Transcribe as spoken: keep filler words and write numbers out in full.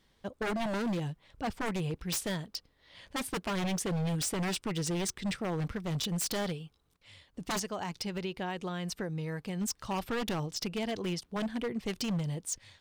or pneumonia by forty-eight percent. That's the findings in a new Centers for Disease Control and Prevention study. The physical activity guidelines for Americans call for adults to get at least one hundred fifty minutes